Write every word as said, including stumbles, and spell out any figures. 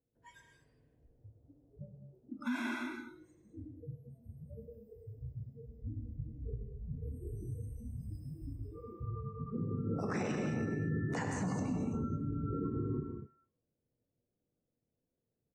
Okay, that's something.